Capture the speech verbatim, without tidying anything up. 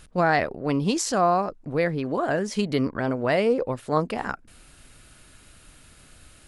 Why, when he saw where he was, he didn't run away or flunk out.